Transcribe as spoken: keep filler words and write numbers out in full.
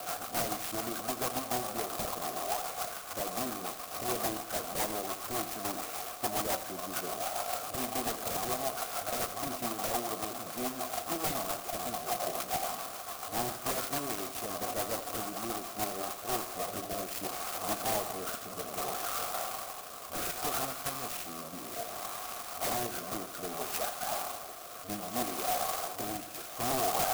Безумие, то есть слово,